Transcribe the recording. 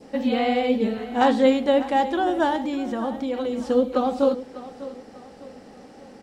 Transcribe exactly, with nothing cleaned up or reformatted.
Vieille, âgée de quatre-vingt-dix ans, tire les sauts en saut.